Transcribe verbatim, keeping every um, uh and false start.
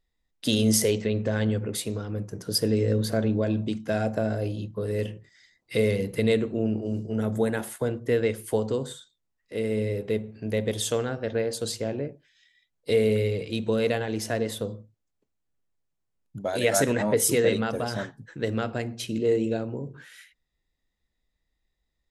quince y treinta años aproximadamente. Entonces la idea es usar igual Big Data y poder eh, tener un, un, una buena fuente de fotos eh, de, de personas, de redes sociales, eh, y poder analizar eso Vale, y hacer vale, una no, especie súper de mapa, interesante. de mapa en Chile, digamos,